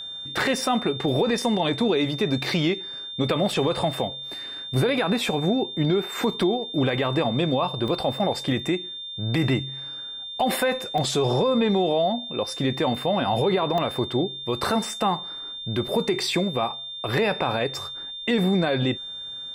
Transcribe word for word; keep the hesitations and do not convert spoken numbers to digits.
Très simple pour redescendre dans les tours et éviter de crier, notamment sur votre enfant. Vous allez garder sur vous une photo ou la garder en mémoire de votre enfant lorsqu'il était bébé. En fait, en se remémorant lorsqu'il était enfant et en regardant la photo, votre instinct de protection va réapparaître et vous n'allez